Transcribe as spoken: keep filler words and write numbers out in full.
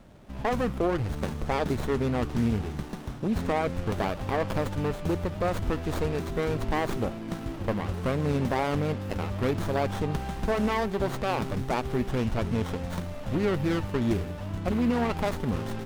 Harvard Ford has been proudly serving our community. We strive to provide our customers with the best purchasing experience possible. From our friendly environment and our great selection to our knowledgeable staff and factory-trained technicians, we are here for you, and we know our customers